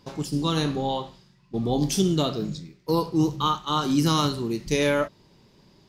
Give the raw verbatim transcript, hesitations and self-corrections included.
자꾸 중간에 뭐, 뭐 멈춘다든지 어, 으, 아, 아 이상한 소리 there